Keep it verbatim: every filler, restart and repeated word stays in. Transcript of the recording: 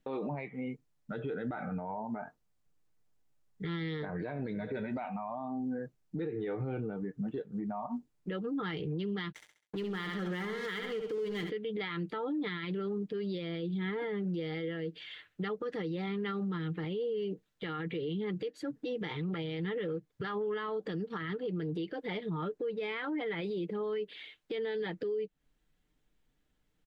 tôi cũng hay đi nói chuyện với bạn của nó, bạn À, cảm giác mình nói chuyện với bạn nó biết được nhiều hơn là việc nói chuyện với nó. đúng rồi, nhưng mà nhưng mà thật ra hả, như tôi là tôi đi làm tối ngày luôn, tôi về hả, về rồi đâu có thời gian đâu mà phải trò chuyện hay tiếp xúc với bạn bè nó được. Lâu lâu thỉnh thoảng thì mình chỉ có thể hỏi cô giáo hay là gì thôi, cho nên là tôi